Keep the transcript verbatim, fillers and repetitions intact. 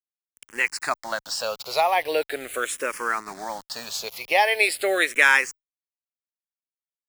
next couple episodes, because I like looking for stuff around the world too. So if you got any stories, guys,